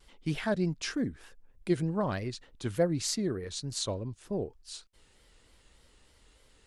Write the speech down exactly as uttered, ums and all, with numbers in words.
he had in truth given rise to very serious and solemn thoughts.